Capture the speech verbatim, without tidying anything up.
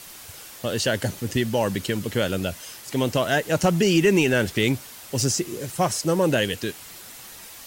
käka till barbecue på kvällen där. Ska man ta, jag tar bilen in, älskling, och så fastnar man där, vet du.